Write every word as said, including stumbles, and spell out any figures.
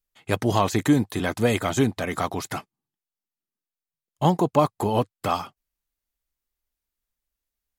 ja puhalsi kynttilät Veikan synttärikakusta. Onko pakko ottaa?